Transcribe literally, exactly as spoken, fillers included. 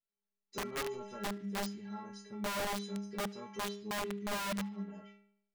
Dyma fydden i ddysgu hanes Cymru ar y set gyntaf dros ddwy fil a hanner.